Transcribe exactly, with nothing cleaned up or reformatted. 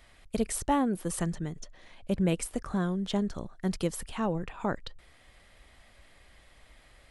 It expands the sentiment. It makes the clown gentle and gives the coward heart.